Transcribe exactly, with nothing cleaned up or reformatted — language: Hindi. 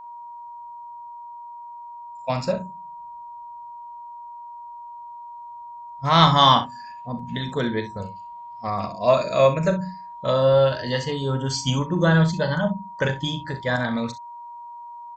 कौन सा? हाँ हाँ। अ, बिल्कुल बिल्कुल। हाँ और अ, मतलब अ, जैसे ये जो सी ओ टू गाना उसी का था ना, प्रतीक क्या नाम है?